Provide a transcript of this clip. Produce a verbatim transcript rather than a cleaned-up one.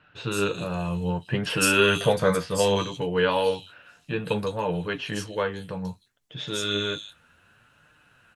是呃，我平时通常的时候，如果我要运动的话，我会去户外运动哦。就是